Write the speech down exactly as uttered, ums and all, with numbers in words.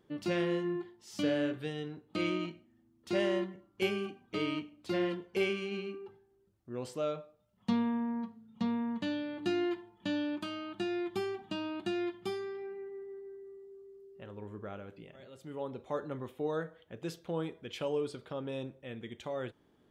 ten, seven, eight, ten, eight, eight, ten, eight. Real slow. And a little vibrato at the end. All right, let's move on to part number four. At this point, the cellos have come in and the guitar is